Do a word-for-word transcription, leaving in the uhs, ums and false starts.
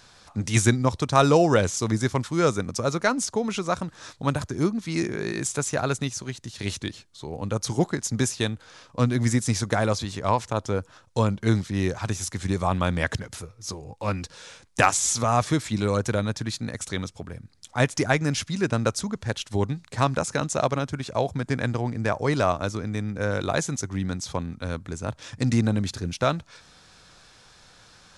Und die sind noch total low-res, so wie sie von früher sind und so. Also ganz komische Sachen, wo man dachte, irgendwie ist das hier alles nicht so richtig richtig. So. Und dazu ruckelt es ein bisschen und irgendwie sieht es nicht so geil aus, wie ich erhofft hatte. Und irgendwie hatte ich das Gefühl, hier waren mal mehr Knöpfe. So. Und das war für viele Leute dann natürlich ein extremes Problem. Als die eigenen Spiele dann dazu gepatcht wurden, kam das Ganze aber natürlich auch mit den Änderungen in der Euler, also in den äh, License Agreements von äh, Blizzard, in denen dann nämlich drin stand,